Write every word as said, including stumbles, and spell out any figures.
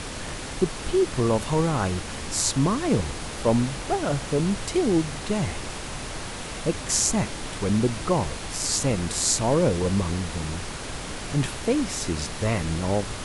The people of Horai smile from birth until death, except when the gods send sorrow among them, and faces then of